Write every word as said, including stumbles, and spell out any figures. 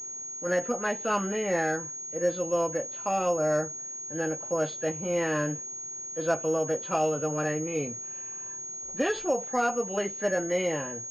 When I put my thumb there, it is a little bit taller, and then of course the hand is up a little bit taller than what I need. This will probably fit a man.